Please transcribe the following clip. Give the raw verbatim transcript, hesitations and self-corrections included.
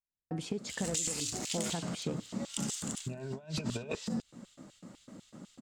bir şey çıkarabilirim. Ortak bir şey. Yani bence de